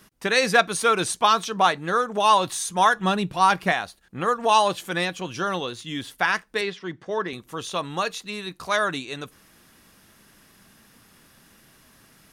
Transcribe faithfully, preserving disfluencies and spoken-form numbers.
Today's episode is sponsored by NerdWallet's Smart Money Podcast. NerdWallet's financial journalists use fact-based reporting for some much-needed clarity in the